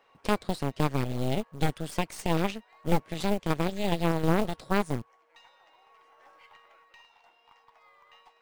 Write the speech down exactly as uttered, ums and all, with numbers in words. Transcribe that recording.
quatre cents cavaliers, dont tout Saxe-Serge, le plus jeune cavalier ayant moins de trois ans.